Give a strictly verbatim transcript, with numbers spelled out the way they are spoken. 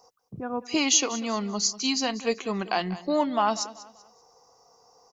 Die Europäische Union muss diese Entwicklung mit einem hohen Maß